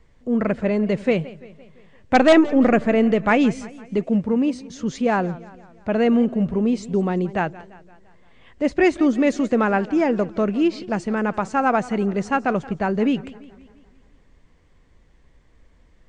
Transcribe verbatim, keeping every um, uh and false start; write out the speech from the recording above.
un referent de fe. Perdem un referent de país, de compromís social. Perdem un compromís d'humanitat. Després d'uns mesos de malaltia, el doctor Guix la setmana passada va ser ingressat a l'Hospital de Vic.